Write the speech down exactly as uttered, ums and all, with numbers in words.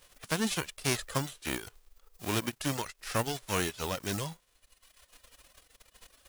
If any such case comes to you, will it be too much trouble for you to let me know?